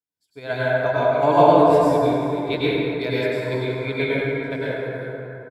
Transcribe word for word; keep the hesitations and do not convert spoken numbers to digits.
where I talk all of this will be located, where is located